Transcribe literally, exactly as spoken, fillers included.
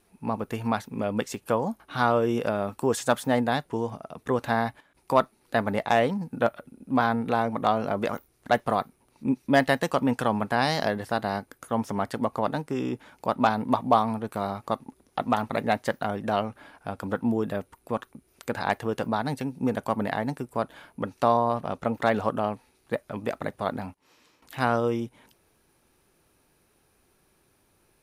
មកប្រទេសមិចស៊ីកូហើយគួរស្ដាប់ស្ញែងដែរព្រោះព្រោះថាគាត់តែម្នាក់ឯងបានឡើងមកដល់វគ្គផ្ដាច់ប្រត់មែនតែទៅគាត់មានក្រុមប៉ុន្តែដោយសារតែក្រុមសមាជិករបស់គាត់ហ្នឹងគឺគាត់បានបោះបង់ឬក៏គាត់អត់បានបដិញ្ញាចិត្តឲ្យដល់កម្រិតមួយដែលគាត់គាត់ថាអាចធ្វើទៅបានហ្នឹងអញ្ចឹងមានតែគាត់ម្នាក់ឯងហ្នឹងគឺគាត់បន្តប្រឹងប្រែងរហូតដល់វគ្គផ្ដាច់ប្រត់ហ្នឹងហើយ